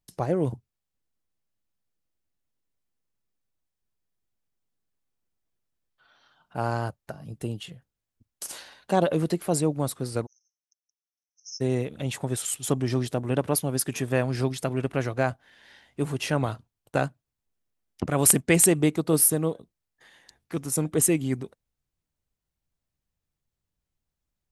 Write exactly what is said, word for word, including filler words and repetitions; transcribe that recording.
Spyro? Ah, tá, entendi. Cara, eu vou ter que fazer algumas coisas agora. Eh, A gente conversou sobre o jogo de tabuleiro. A próxima vez que eu tiver um jogo de tabuleiro pra jogar, eu vou te chamar, tá? Pra você perceber que eu tô sendo, que eu tô sendo perseguido.